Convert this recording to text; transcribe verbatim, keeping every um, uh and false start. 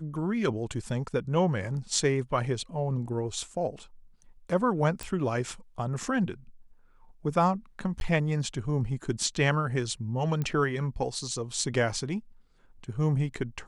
agreeable to think that no man, save by his own gross fault, ever went through life unfriended, without companions to whom he could stammer his momentary impulses of sagacity, to whom he could